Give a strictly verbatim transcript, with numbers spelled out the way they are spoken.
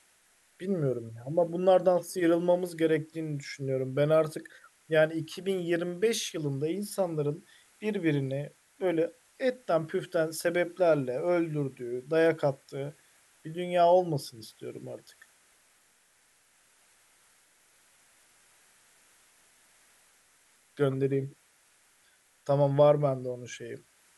Bilmiyorum ya ama bunlardan sıyrılmamız gerektiğini düşünüyorum. Ben artık yani iki bin yirmi beş yılında insanların birbirini böyle etten püften sebeplerle öldürdüğü, dayak attığı bir dünya olmasın istiyorum artık. Göndereyim. Tamam, var bende onun şeyi.